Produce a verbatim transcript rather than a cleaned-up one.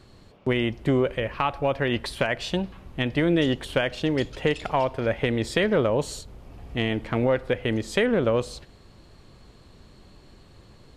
We do a hot water extraction, and during the extraction, we take out the hemicellulose and convert the hemicellulose